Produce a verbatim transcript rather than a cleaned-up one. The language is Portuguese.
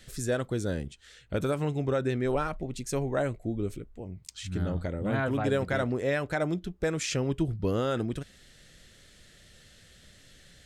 fizeram coisa antes. Eu até tava falando com um brother meu, ah, pô, tinha que ser o Ryan Coogler. Eu falei, pô, acho que não, não cara. O Ryan Coogler é um cara, é um cara muito pé no chão, muito urbano, muito...